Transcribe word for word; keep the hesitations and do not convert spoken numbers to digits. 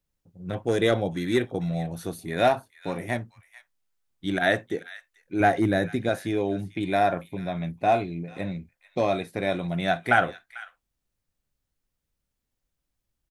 No podríamos vivir como sociedad, por ejemplo. Y la, eti- la, y la ética ha sido un pilar fundamental en toda la historia de la humanidad. Claro,